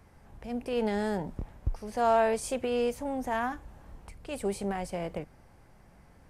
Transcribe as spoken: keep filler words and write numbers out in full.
뱀띠는 구설, 시비, 송사 특히 조심하셔야 될